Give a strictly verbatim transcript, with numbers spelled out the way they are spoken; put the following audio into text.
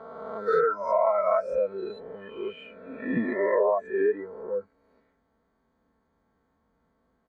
I have it, which you watch the video for.